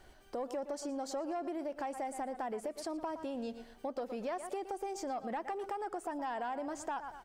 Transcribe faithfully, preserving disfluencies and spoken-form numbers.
東京都心の商業ビルで開催されたレセプションパーティーに元フィギュアスケート選手の村上佳菜子さんが現れました。